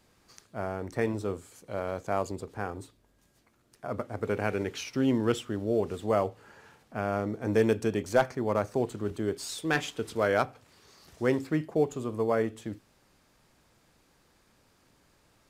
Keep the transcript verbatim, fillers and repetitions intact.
um, tens of uh, thousands of pounds, uh, but, but it had an extreme risk reward as well. Um, and then it did exactly what I thought it would do. It smashed its way up, went three quarters of the way to